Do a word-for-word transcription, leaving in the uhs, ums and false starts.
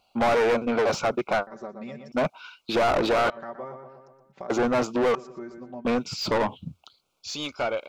mora é aniversário de casamento, né? Já, já acaba fazendo as duas coisas no momento só. Sim, cara,